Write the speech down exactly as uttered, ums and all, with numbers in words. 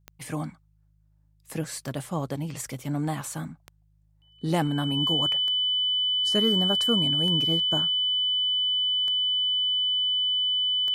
ifrån, frustade fadern ilsket genom näsan. Lämna min gård. Sörine var tvungen att ingripa.